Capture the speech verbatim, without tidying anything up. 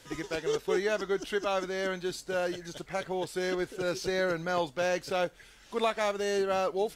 to get back into the footy. You have a good trip over there and just uh, just a pack horse there with uh, Sarah and Mel's bag. So good luck over there, uh, Wolf.